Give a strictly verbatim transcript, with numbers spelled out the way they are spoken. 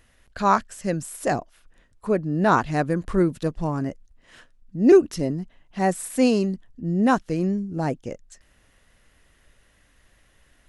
Cox himself could not have improved upon it. Newton has seen nothing like it.